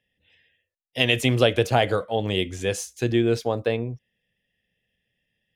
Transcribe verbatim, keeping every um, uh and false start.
And it seems like the tiger only exists to do this one thing.